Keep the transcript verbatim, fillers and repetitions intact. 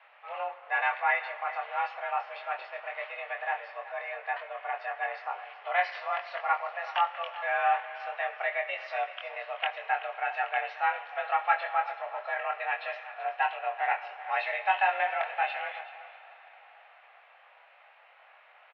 unu. De a ne afla aici, în fața noastră, la sfârșitul acestei pregătiri în vederea dislocării în teatru de operație Afganistan. Doresc să vă raportez faptul că suntem pregătiți să fim dislocați în teatru de operație Afganistan pentru a face față provocărilor din acest teatru de operații. Majoritatea membrilor detașamentului